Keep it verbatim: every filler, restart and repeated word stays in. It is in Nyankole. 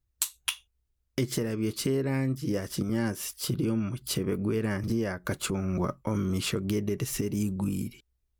Ekirabyo ky'erangi ya kinyaatsi kiri omu mukyebe gw'erangi ya kacungwa omu maisho g'edirisa erigwire.